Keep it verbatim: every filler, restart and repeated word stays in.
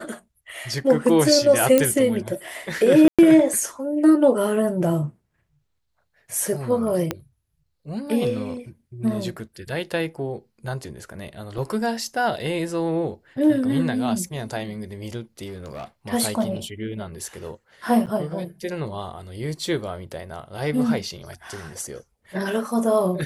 もう塾講普通の師で合ってると先生みたい。思います。ええー、そんなのがあるんだ。すそうなんでごい。すよ。オンラインのええー、ね、うん。塾って大体こう、なんていうんですかね、あの、録画した映像を、なんかうんうみんなが好んうん。きなタイミングで見るっていうのが、まあ最近の確かに。主流なんですけど、はいはいはい。僕がやってるのは、あの、YouTuber みたいなライブ配うん。信をやってるんですよ。なるほど。